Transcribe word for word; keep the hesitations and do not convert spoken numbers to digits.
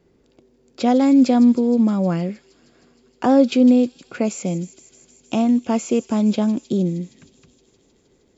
Jalan Jambu Mawar, Aljunied Crescent and Pasir Panjang Inn.